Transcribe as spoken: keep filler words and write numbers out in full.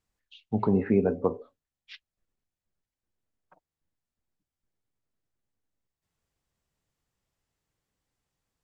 ممكن يفيدك برضه.